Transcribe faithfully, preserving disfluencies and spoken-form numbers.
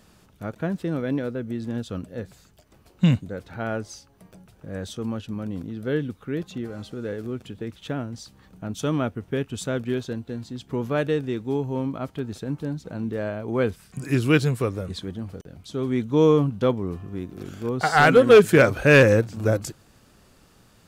I can't think of any other business on earth hmm. that has uh, so much money. It's very lucrative, and so they're able to take chance. And some are prepared to serve jail sentences, provided they go home after the sentence and their wealth is waiting for them. It's waiting for them. So we go double. We, we go. I, I don't know if you have heard mm-hmm. that